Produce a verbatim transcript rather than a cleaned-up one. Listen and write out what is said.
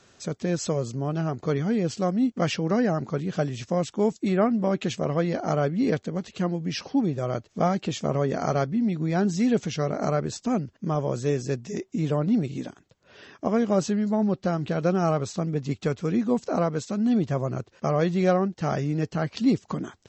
سطح سازمان همکاری‌های اسلامی و شورای همکاری خلیج فارس گفت ایران با کشورهای عربی ارتباط کم و بیش خوبی دارد و کشورهای عربی میگویند زیر فشار عربستان مواضع ضد ایرانی میگیرند. آقای قاسمی با متهم کردن عربستان به دیکتاتوری گفت عربستان نمیتواند برای دیگران تعیین تکلیف کند.